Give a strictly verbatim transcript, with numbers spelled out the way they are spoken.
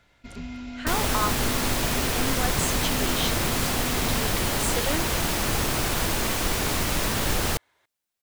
How often and in what situations do you consider